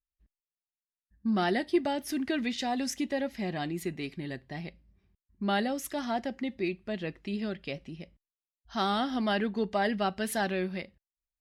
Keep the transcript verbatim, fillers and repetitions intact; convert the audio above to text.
माला की बात सुनकर विशाल उसकी तरफ हैरानी से देखने लगता है। माला उसका हाथ अपने पेट पर रखती है और कहती है, हाँ हमारो गोपाल वापस आ रहे है।